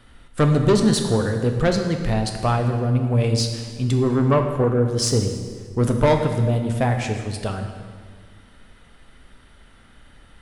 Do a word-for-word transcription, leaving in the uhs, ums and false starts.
From the business quarter, they presently passed by the running ways into a remote quarter of the city, where the bulk of the manufacture was done.